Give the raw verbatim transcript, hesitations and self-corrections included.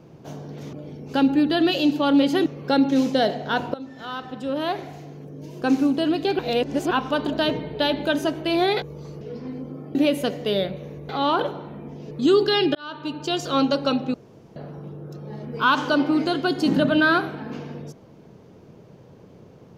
Computer में information, computer आप आप जो है कंप्यूटर में क्या जैसे आप पत्र टाइप टाइप कर सकते हैं, भेज सकते हैं। और you can draw pictures on the computer, आप कंप्यूटर पर चित्र बना